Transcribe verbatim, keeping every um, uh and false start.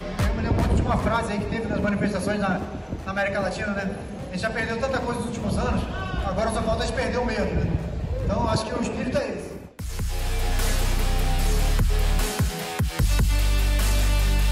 Eu me lembro muito de uma frase aí que teve nas manifestações na, na América Latina, né? A gente já perdeu tanta coisa nos últimos anos, agora só falta a gente perder o medo, né? Então acho que o espírito é esse.